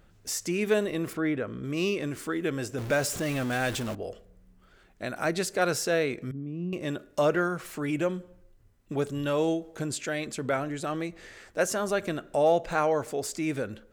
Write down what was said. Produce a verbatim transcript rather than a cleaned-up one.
Stephen in freedom, me in freedom is the best thing imaginable. And I just got to say, me in utter freedom with no constraints or boundaries on me, that sounds like an all-powerful Stephen